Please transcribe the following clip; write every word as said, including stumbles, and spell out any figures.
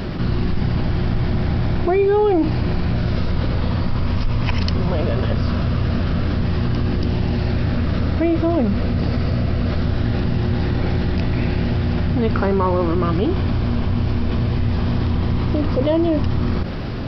Where are you going? Oh my goodness. Where are you going? I'm gonna climb all over Mommy. Sit down here.